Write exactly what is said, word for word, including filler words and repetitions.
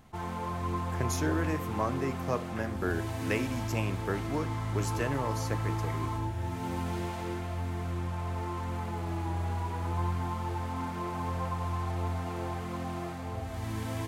Conservative Monday Club member Lady Jane Birdwood was General Secretary.